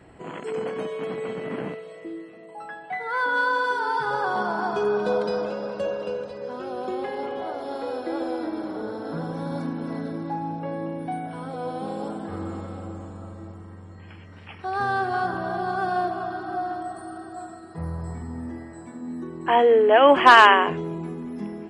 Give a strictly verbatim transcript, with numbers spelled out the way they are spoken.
Aloha!